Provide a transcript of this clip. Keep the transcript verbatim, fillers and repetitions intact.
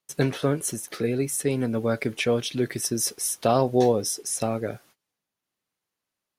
This influence is clearly seen in the work of George Lucas's "Star Wars" saga.